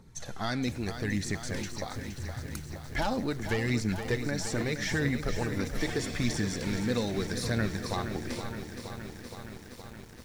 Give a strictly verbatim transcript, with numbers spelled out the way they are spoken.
I'm making a thirty-six inch clock. Pallet wood varies in thickness, so make sure you put one of the thickest pieces in the middle where the center of the clock will be.